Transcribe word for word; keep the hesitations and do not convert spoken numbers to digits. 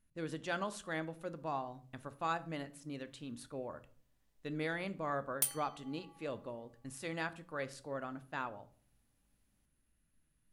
There was a general scramble for the ball, and for five minutes neither team scored. Then Marion Barber dropped a neat field goal, and soon after Grace scored on a foul.